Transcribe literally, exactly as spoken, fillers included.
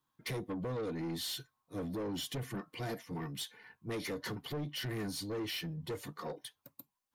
capabilities of those different platforms make a complete translation difficult.